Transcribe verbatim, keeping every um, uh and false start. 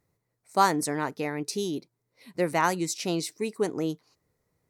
Funds are not guaranteed. Their values change frequently,